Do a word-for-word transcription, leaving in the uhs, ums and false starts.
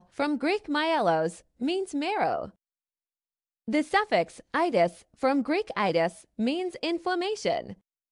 from Greek myelos, means marrow. The suffix itis from Greek itis means inflammation.